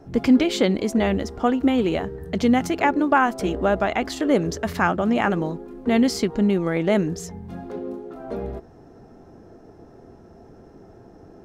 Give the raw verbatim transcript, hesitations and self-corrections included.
The condition is known as polymalia, a genetic abnormality whereby extra limbs are found on the animal, known as supernumerary limbs.